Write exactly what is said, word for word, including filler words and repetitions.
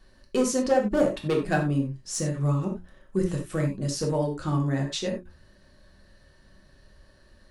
"Isn't a bit becoming," said Rob, with the frankness of old comradeship.